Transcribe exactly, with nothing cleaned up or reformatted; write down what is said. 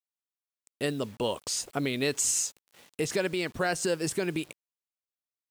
in the books. I mean, it's it's going to be impressive. It's going to be